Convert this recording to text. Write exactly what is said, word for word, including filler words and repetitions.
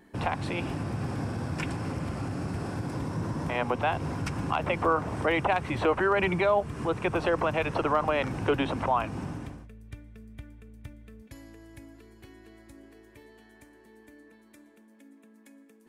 Taxi. And with that, I think we're ready to taxi. So if you're ready to go, let's get this airplane headed to the runway and go do some flying.